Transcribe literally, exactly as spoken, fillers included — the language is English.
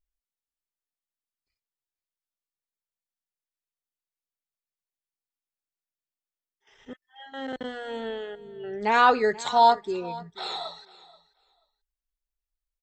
Mm, now you're talking.